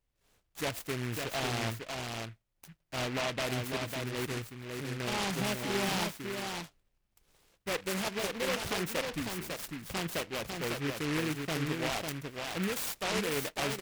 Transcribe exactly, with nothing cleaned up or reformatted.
Justin's uh, uh, uh, law-abiding citizen later. Oh, heck yeah, yeah. But they have like little concept pieces, concept let's plays, which are really fun to watch. And this started as